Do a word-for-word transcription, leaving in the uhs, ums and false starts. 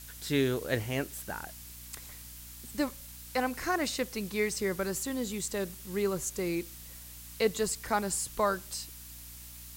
to enhance that. The, and I'm kind of shifting gears here, but as soon as you said real estate, it just kind of sparked